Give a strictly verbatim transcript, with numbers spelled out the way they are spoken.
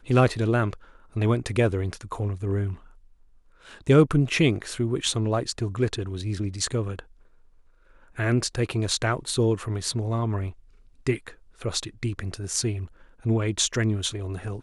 He lighted a lamp, and they went together into the corner of the room. The open chink through which some light still glittered was easily discovered, and, taking a stout sword from his small armoury, Dick thrust it deep into the seam and weighed strenuously on the hilt.